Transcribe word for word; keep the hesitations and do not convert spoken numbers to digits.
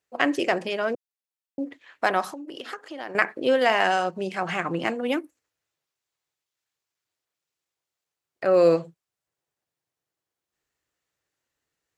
Ăn chị cảm thấy nó và nó không bị hắc hay là nặng như là mì Hảo Hảo mình ăn đâu nhá. Ừ.